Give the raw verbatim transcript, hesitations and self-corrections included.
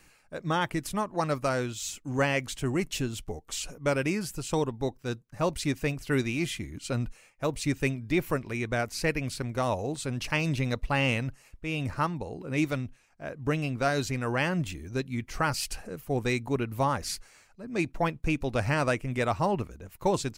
Mark, it's not one of those rags to riches books, but it is the sort of book that helps you think through the issues and helps you think differently about setting some goals and changing a plan, being humble, and even uh, bringing those in around you that you trust for their good advice. Let me point people to how they can get a hold of it. Of course, it's